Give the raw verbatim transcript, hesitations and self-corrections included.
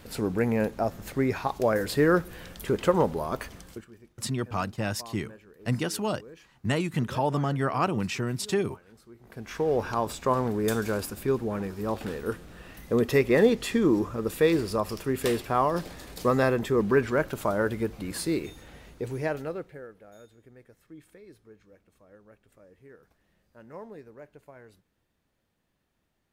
So we're bringing out the three hot wires here to a terminal block. Which we think it's in your podcast queue. And guess what? Now you can call them on your auto insurance too. So we can control how strongly we energize the field winding of the alternator. And we take any two of the phases off the three-phase power, run that into a bridge rectifier to get D C. If we had another pair of diodes, we can make a three-phase bridge rectifier and rectify it here. Now normally the rectifiers